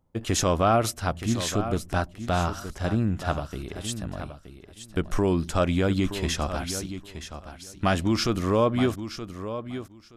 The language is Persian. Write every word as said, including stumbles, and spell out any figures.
کشاورز تبدیل شد به بدبخت ترین طبقه اجتماعی، به پرولتاریای کشاورزی. مجبور شد راه بیفته